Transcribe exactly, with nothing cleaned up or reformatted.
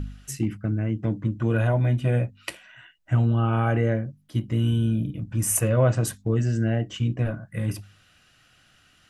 específica, né? Então, pintura realmente é, é uma área que tem pincel, essas coisas, né? Tinta é